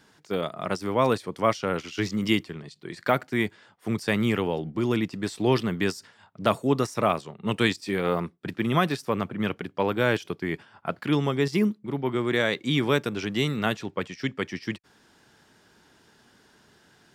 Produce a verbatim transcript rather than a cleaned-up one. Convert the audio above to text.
т развивалась вот ваша жизнедеятельность? То есть как ты функционировал? Было ли тебе сложно без дохода сразу? Ну, то есть, э, предпринимательство, например, предполагает, что ты открыл магазин, грубо говоря, и в этот же день начал по чуть-чуть, по чуть-чуть